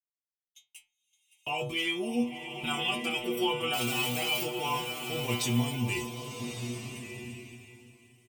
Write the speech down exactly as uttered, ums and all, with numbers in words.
Ọ bụ iwu na nwata akwụkwọ ọbụla na-aga akwụkwọ ụbọchị Mọnde?